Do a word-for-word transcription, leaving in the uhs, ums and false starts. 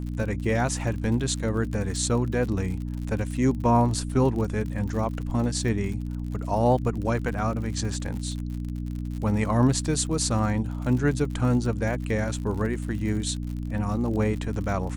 that a gas had been discovered that is so deadly that a few bombs filled with it and dropped upon a city would all but wipe it out of existence. When the armistice was signed, hundreds of tons of that gas were ready for use and on the way to the battlefield.